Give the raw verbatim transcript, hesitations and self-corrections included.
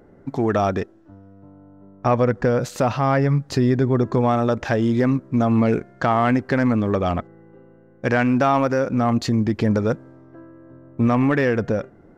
കൂടാതെ അവർക്ക് സഹായം ചെയ്തു കൊടുക്കുവാനുള്ള ധൈര്യം നമ്മൾ കാണിക്കണമെന്നുള്ളതാണ്. രണ്ടാമത് നാം ചിന്തിക്കേണ്ടത്, നമ്മുടെ അടുത്ത്